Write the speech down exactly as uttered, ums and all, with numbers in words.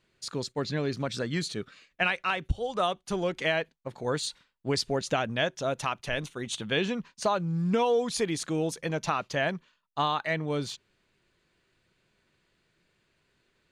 school sports nearly as much as I used to. And I, I pulled up to look at, of course, WisSports dot net, uh, top tens for each division. Saw no city schools in the top ten uh, and was